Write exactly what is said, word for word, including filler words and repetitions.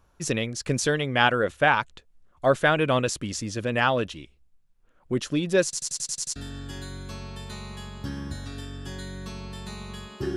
Reasonings concerning matter of fact are founded on a species of analogy, which leads us